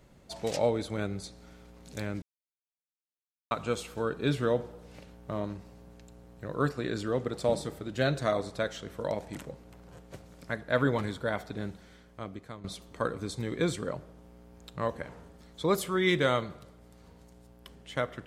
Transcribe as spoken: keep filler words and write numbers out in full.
gospel always wins, and not just for Israel, um, you know, earthly Israel, but it's also for the Gentiles. It's actually for all people. Everyone who's grafted in uh, becomes part of this new Israel. Okay, so let's read um, chapter